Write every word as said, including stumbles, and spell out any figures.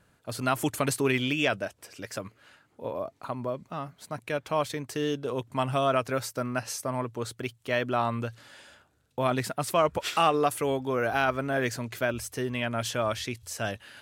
Alltså när han fortfarande står i ledet liksom. Och han bara ja, snackar, tar sin tid och man hör att rösten nästan håller på att spricka ibland. Och han, liksom, han svarar på alla frågor, även när liksom kvällstidningarna kör sitt så här.